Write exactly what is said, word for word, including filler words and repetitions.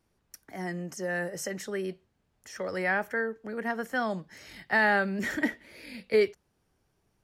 And uh, essentially, shortly after, we would have a film. Um, it